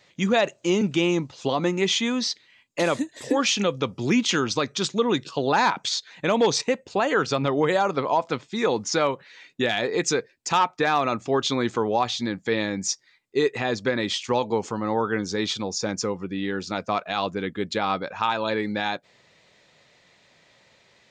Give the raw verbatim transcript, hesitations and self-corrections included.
You had in-game plumbing issues and a portion of the bleachers like just literally collapse and almost hit players on their way out of the off the field. So yeah, it's a top down, unfortunately for Washington fans. It has been a struggle from an organizational sense over the years, and I thought Al did a good job at highlighting that.